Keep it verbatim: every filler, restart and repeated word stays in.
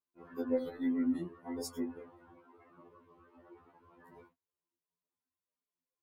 the better you will be understood.